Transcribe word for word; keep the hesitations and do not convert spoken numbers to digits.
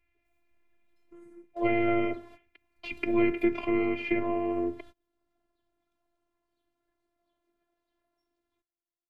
Ouais, qui pourrait peut-être euh, faire un